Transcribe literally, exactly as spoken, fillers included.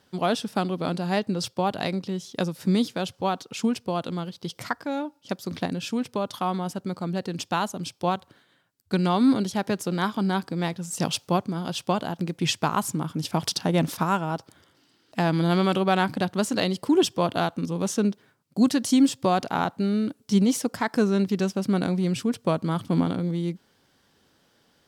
im Rollstuhlfahren darüber unterhalten, dass Sport eigentlich, also für mich war Sport, Schulsport immer richtig kacke. Ich habe so ein kleines Schulsporttrauma, es hat mir komplett den Spaß am Sport genommen und ich habe jetzt so nach und nach gemerkt, dass es ja auch Sport, Sportarten gibt, die Spaß machen. Ich fahre auch total gern Fahrrad. Ähm, und dann haben wir mal drüber nachgedacht, was sind eigentlich coole Sportarten? So, was sind gute Teamsportarten, die nicht so kacke sind wie das, was man irgendwie im Schulsport macht, wo man irgendwie